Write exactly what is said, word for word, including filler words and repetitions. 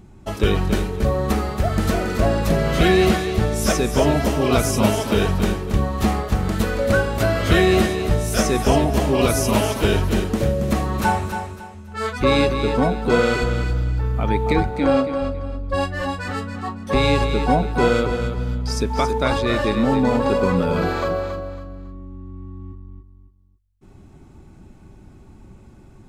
Rire, c'est bon pour la santé. Rire, c'est bon pour la santé. Rire de bon cœur avec quelqu'un. Rire de bon cœur, c'est partager des moments de bonheur.